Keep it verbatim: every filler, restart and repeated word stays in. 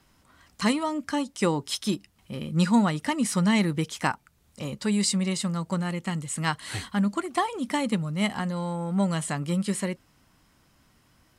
台湾海峡危機、えー、日本はいかに備えるべきか、えー、というシミュレーションが行われたんですが、はい、あのこれだいにかいでもね、あのモーガンさん言及され